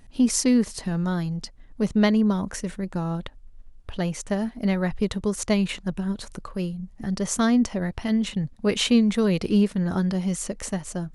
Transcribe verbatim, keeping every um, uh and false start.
He soothed her mind with many marks of regard, placed her in a reputable station about the Queen, and assigned her a pension which she enjoyed even under his successor.